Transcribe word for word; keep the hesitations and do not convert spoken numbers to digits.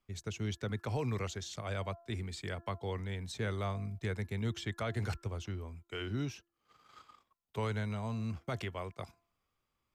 niistä syistä, mitkä Hondurasissa ajavat ihmisiä pakoon, niin siellä on tietenkin yksi kaiken kattava syy on köyhyys. Toinen on väkivalta.